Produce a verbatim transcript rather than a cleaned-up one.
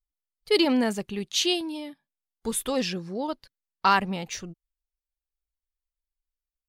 Тюремное заключение, пустой живот, армия чудовищ.